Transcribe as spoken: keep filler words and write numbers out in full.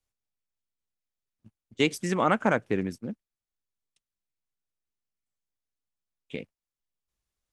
Jax bizim ana karakterimiz mi?